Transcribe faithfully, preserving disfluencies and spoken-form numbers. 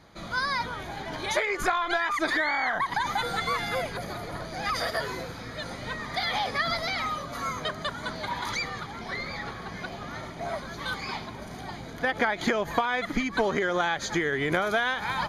Chainsaw Massacre! Dude, he's over there! That guy killed five people here last year, you know that?